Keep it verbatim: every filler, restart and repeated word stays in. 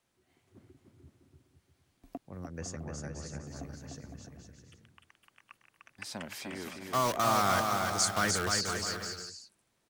What am I missing? Missing, missing, missing, missing, missing, missing. Missing a few. Oh, uh, uh the spiders. spiders.